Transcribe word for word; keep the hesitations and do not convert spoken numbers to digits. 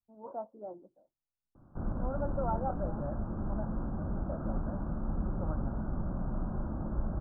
वो कैसी रहेंगे सर? नॉर्मल तो आ जाता है।